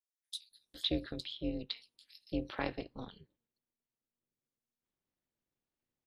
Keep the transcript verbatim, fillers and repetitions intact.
to compute the private one.